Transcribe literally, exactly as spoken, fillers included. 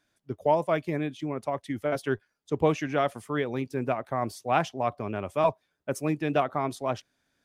the qualified candidates you want to talk to faster. So post your job for free at linkedin dot com slash locked on N F L. That's linkedin dot com slash